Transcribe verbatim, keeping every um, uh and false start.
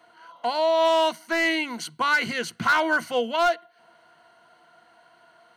all things by his powerful what?